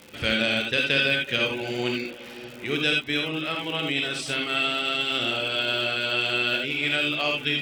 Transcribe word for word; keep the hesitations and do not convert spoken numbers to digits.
فلا تتذكرون يدبر الأمر من السماء إلى الأرض